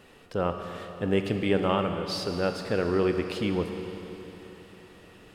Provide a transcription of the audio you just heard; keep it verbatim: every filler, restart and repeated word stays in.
Uh, and they can be anonymous, and that's kind of really the key with